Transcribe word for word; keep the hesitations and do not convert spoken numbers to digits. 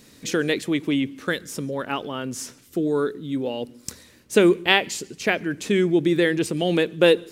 Sure, next week we print some more outlines for you all. So Acts chapter two will be there in just a moment, but